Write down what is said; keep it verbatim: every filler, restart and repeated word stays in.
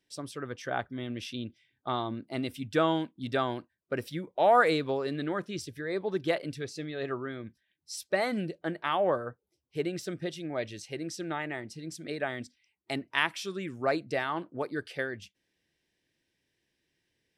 some sort of a TrackMan machine. Um, and if you don't, you don't. But if you are able, in the Northeast, if you're able to get into a simulator room, spend an hour hitting some pitching wedges, hitting some nine irons, hitting some eight irons, and actually write down what your carriage